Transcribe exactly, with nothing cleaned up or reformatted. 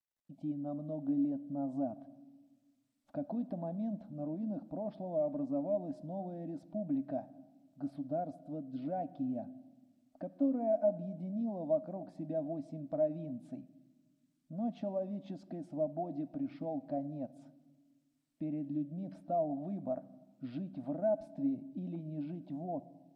идти на много лет назад. В какой-то момент на руинах прошлого образовалась новая республика, государство Джакия, которое объединило вокруг себя восемь провинций. Но человеческой свободе пришел конец. Перед людьми встал выбор – жить в рабстве или не жить вовсе.